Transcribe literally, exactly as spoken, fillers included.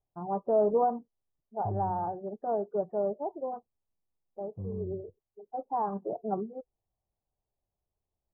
ở ngoài trời luôn, gọi là Ừ. giếng trời cửa trời hết luôn. Đấy Ừ. thì khách hàng tiện ngắm view.